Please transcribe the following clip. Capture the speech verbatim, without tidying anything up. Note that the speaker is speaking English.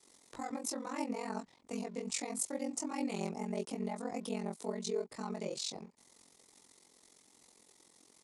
Apartments are mine now. They have been transferred into my name, and they can never again afford you accommodation.